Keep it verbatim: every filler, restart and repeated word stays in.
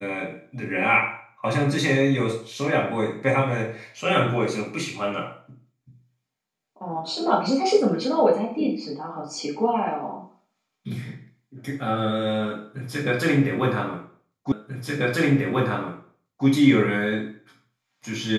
呃的人啊，好像之前有收养过，被他们收养过一次，不喜欢呢。哦，是吗？可是他是怎么知道我家地址的？好奇怪哦。呃，这个这个你得问他们，估这个这个你得问他们，估计有人